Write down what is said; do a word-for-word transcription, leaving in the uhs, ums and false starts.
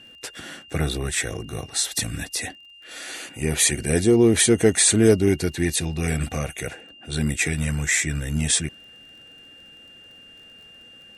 — прозвучал голос в темноте. «Я всегда делаю все как следует», — ответил Дуэйн Паркер. Замечание мужчины не слишком.